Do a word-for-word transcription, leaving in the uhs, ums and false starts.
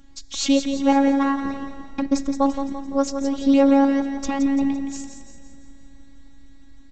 She is very loud, and Mister Wolf was a hero of ten minutes.